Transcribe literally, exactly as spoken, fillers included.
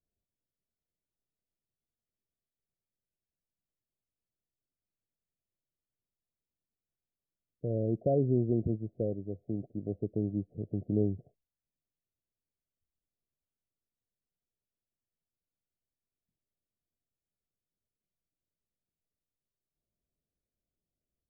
É, e quais exemplos de séries assim que você tem visto recentemente?